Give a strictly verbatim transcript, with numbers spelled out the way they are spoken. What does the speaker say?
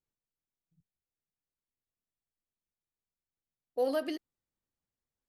Olabilir.